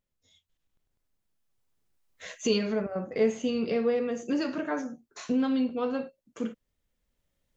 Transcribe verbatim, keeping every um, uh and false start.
Sim, é verdade. É assim, eu é, mas, mas eu por acaso não me incomoda